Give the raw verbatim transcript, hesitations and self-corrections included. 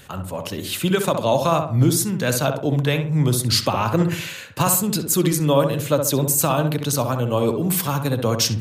verantwortlich. Viele Verbraucher müssen deshalb umdenken, müssen sparen. Passend zu diesen neuen Inflationszahlen gibt es auch eine neue Umfrage der Deutschen